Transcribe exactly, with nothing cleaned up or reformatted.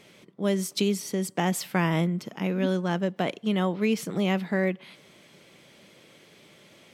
was Jesus's best friend. I really love it. But, you know, recently I've heard